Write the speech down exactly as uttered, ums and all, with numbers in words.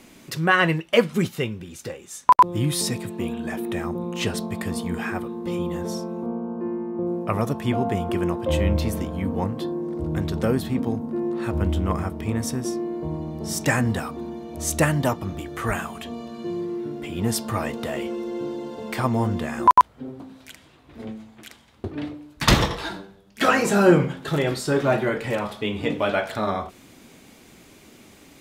man in everything these days. Are you sick of being left out just because you have a penis? Are other people being given opportunities that you want, and do those people happen to not have penises? Stand up. Stand up and be proud. Penis Pride Day. Come on down. Connie's home! Connie, I'm so glad you're okay after being hit by that car.